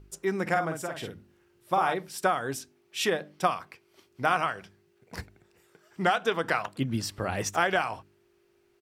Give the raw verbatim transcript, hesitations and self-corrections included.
in the comment section. Five stars, shit talk. Not hard. Not difficult. You'd be surprised. I know.